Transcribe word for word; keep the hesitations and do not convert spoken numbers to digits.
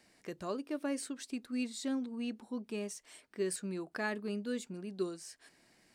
Católica vai substituir Jean-Louis Brugués, que assumiu o cargo em dois mil e doze.